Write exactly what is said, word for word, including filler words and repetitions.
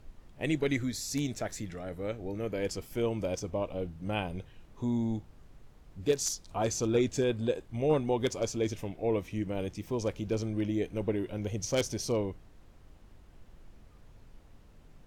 Anybody who's seen Taxi Driver will know that it's a film that's about a man who gets isolated, more and more gets isolated from all of humanity, feels like he doesn't really, nobody, and he decides to so